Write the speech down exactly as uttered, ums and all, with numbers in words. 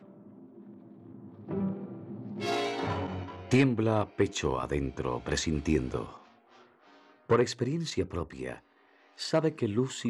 Tiembla pecho adentro, presintiendo. Por experiencia propia, sabe que Lucy